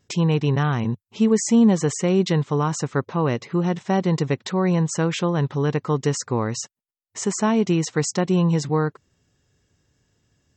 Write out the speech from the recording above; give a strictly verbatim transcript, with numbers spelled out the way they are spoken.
eighteen eighty-nine, he was seen as a sage and philosopher-poet who had fed into Victorian social and political discourse. Societies for studying his work